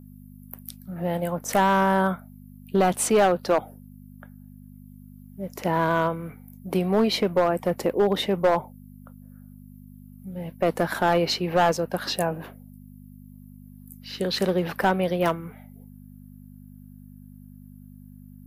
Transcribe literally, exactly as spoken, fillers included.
ואני רוצה להציע אותו, את הדימוי שבו, את התיאור שבו, בפתח הישיבה הזאת עכשיו. שיר של רבקה מרים.